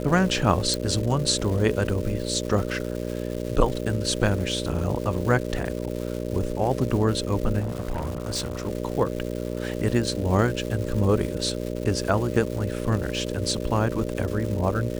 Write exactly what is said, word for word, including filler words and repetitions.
The ranch house is a one-story adobe structure, built in the Spanish style of a rectangle, with all the doors opening upon a central court. It is large and commodious, is elegantly furnished, and supplied with every modern